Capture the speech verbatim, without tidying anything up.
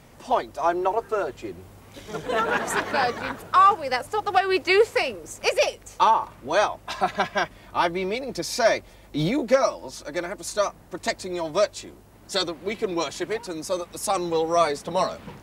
Point, I'm not a virgin. We're not virgins, are we? That's not the way we do things, is it? Ah, well, I've been meaning to say, you girls are going to have to start protecting your virtue so that we can worship it and so that the sun will rise tomorrow.